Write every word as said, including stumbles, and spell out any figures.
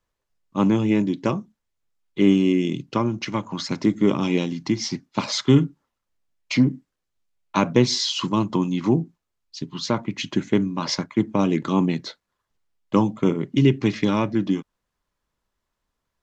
en un rien de temps. Et toi-même, tu vas constater que en réalité, c'est parce que tu abaisses souvent ton niveau. C'est pour ça que tu te fais massacrer par les grands maîtres. Donc, euh, il est préférable de